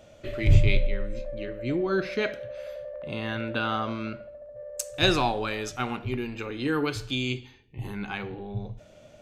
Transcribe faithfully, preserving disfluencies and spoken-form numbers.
appreciate your your viewership, and um, as always, I want you to enjoy your whiskey, and I will